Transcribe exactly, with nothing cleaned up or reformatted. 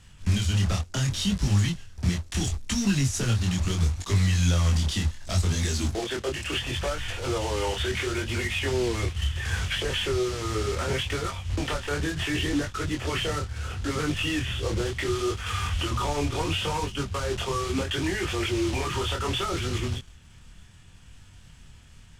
Ne soyez pas inquiet pour lui, mais pour tous les salariés du club, comme il l'a indiqué à Fabien Gazo. On ne sait pas du tout ce qui se passe. Alors euh, on sait que la direction euh, cherche euh, un acheteur. On passe à la D C G mercredi prochain, le vingt-six, avec euh, de grandes, grandes chances de ne pas être euh, maintenu. Enfin, je, moi je vois ça comme ça. Je, je...